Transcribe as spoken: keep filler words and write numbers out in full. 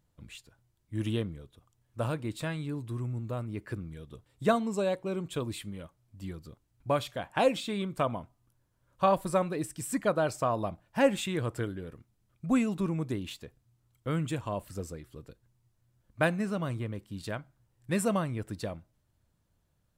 başlamıştı. Yürüyemiyordu. Daha geçen yıl durumundan yakınmıyordu. Yalnız ayaklarım çalışmıyor diyordu. Başka her şeyim tamam. Hafızamda eskisi kadar sağlam. Her şeyi hatırlıyorum. Bu yıl durumu değişti. Önce hafıza zayıfladı. Ben ne zaman yemek yiyeceğim? Ne zaman yatacağım?